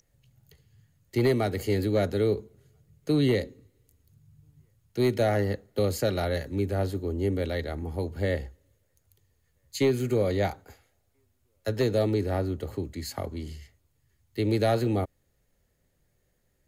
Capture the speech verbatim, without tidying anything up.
Tine Madakin Zugadro, two yet. Tuita do salare, Midazugo, Nimbelida, Mahope hair. Chezudo ya. A day the Midazu to hoot is how we. The Midazuma.